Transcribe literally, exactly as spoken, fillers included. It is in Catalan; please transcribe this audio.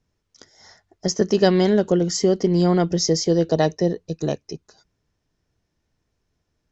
Estèticament, la col·lecció tenia una apreciació de caràcter eclèctic.